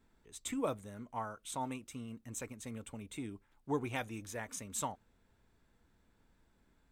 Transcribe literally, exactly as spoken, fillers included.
Two of them are Psalm eighteen and Second Samuel twenty-two, where we have the exact same psalm.